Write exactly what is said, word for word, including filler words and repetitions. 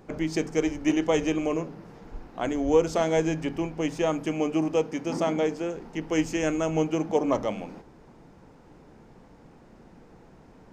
शेतकऱ्याची दिली पाहिजे म्हणून आणि वर सांगायचं जिथून पैसे आमचे मंजूर होतात तिथं सांगायचं की पैसे यांना मंजूर करू नका म्हणून।